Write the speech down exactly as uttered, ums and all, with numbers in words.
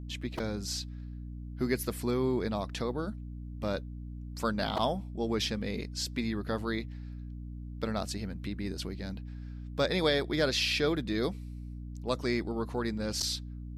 because who gets the flu in October? But for now, we'll wish him a speedy recovery. Better not see him in P B this weekend. But anyway, we got a show to do. Luckily, we're recording this